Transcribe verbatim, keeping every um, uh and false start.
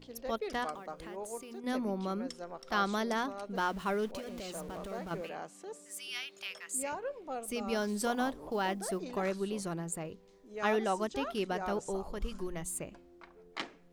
স্পট্টা অৰ্থাৎ cinnamomum tamala বা ভাৰতীয় তেজপাতৰ বাবে জি আই টেগ আছে, যি ব্যঞ্জনত সোৱাদ যোগ কৰে বুলি জনা যায় আৰু লগতে কেইবাটাও ঔষধি গুণ আছে।